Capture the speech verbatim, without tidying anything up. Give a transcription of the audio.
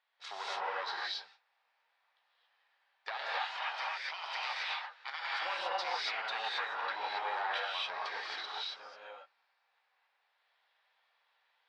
For whatever reason. One more